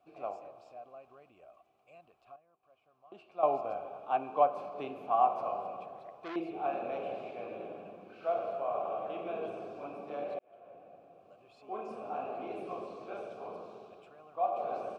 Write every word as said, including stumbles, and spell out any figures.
Ich glaube. Ich glaube an Gott, den Vater, den Allmächtigen, Schöpfer Himmels und der Erde, und an Jesus Christus, Gottes